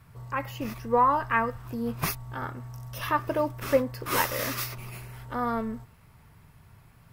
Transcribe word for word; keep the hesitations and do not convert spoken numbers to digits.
actually draw out the um, capital print letter. Um,